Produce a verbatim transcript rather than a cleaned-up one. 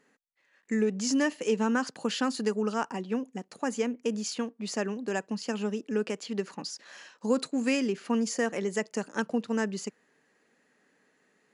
Le dix-neuf et vingt mars prochain se déroulera à Lyon la troisième édition du Salon de la conciergerie locative de France. Retrouvez les fournisseurs et les acteurs incontournables du secteur